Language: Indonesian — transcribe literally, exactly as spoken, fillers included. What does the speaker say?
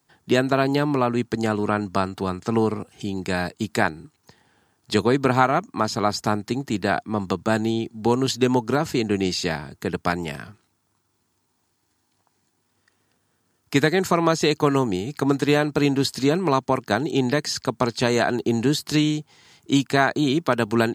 di antaranya melalui penyaluran bantuan telur hingga ikan. Jokowi berharap masalah stunting tidak membebani bonus demografi Indonesia ke depannya. Kita ke informasi ekonomi. Kementerian Perindustrian melaporkan indeks kepercayaan industri I K I pada bulan